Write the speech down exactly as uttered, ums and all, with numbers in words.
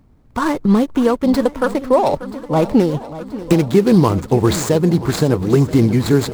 but might be open to the perfect role, like me. In a given month, over seventy percent of LinkedIn users